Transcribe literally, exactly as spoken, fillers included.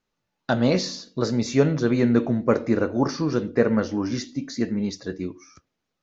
A més, les missions havien de compartir recursos en termes logístics i administratius.